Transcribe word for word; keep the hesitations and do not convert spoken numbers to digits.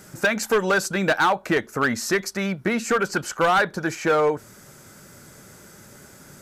Thanks for listening to Outkick three sixty. Be sure to subscribe to the show.